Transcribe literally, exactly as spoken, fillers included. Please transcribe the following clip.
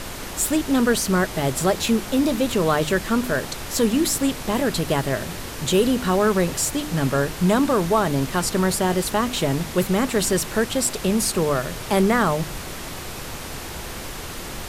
Sleep Number smart beds let you individualize your comfort, so you sleep better together. J D Power ranks Sleep Number number one in customer satisfaction with mattresses purchased in-store. And now,